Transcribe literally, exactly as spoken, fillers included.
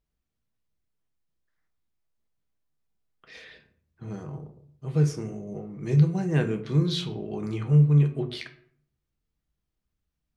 あの、やっぱりその、目の前にある文章を日本語に置き